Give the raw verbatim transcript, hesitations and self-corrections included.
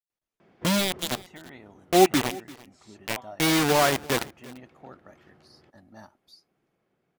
Material in the included diagrams, Virginia court records, and maps.